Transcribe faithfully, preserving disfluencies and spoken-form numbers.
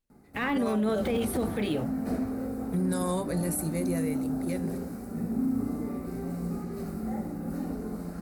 Ah, no, no te hizo frío. No, en la Siberia del invierno.